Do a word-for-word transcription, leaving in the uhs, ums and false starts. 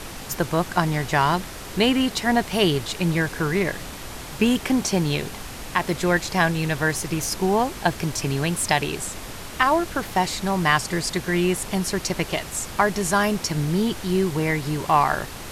Close the book on your job? Maybe turn a page in your career? Be continued at the Georgetown University School of Continuing Studies. Our professional master's degrees and certificates are designed to meet you where you are